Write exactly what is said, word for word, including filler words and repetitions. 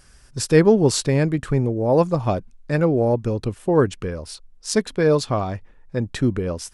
The stable will stand between the wall of the hut and a wall built of forage bales, six bales high and two bales thick.